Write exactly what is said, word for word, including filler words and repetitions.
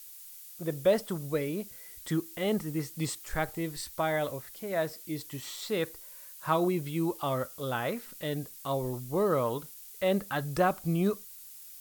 The best way to end this destructive spiral of chaos is to shift how we view our life and our world and adapt new